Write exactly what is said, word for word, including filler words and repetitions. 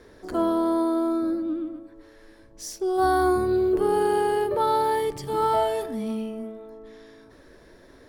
Gone, slumber, my darling.